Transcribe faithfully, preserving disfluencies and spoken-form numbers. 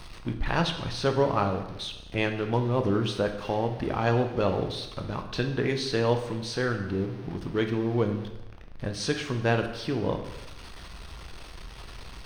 We passed by several islands, and among others that called the Isle of Bells, about ten days' sail from Serendib with a regular wind, and six from that of Keelah.